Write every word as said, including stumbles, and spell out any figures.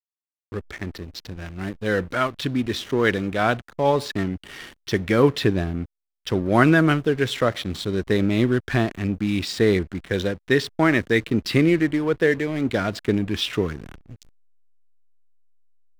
repentance to them, right? They're about to be destroyed, and God calls him to go to them, to warn them of their destruction so that they may repent and be saved. Because at this point, if they continue to do what they're doing, God's going to destroy them.